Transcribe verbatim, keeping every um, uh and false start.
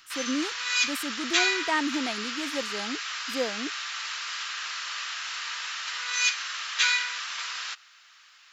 बिसोरनि गोसो गुदुं दान होनायनि गेजेरजों जों